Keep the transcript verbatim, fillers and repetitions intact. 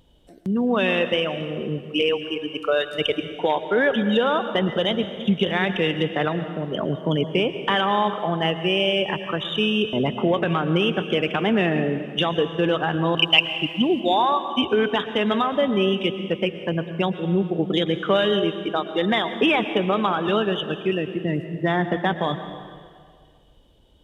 Nous, euh, ben, on, on voulait offrir une école, une académie de coiffure. Puis là, ça nous prenait des plus grands que le salon où on était. Alors, on avait approché la coop à un moment donné parce qu'il y avait quand même un genre de Dolorama qui était accès de nous, voir si eux partaient à un moment donné, que c'est peut-être c'est une option pour nous pour ouvrir l'école éventuellement. Et à ce moment-là, là, je recule un peu d'un six ans, sept ans passé.